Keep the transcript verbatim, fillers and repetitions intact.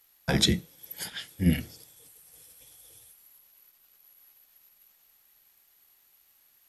알지? 음.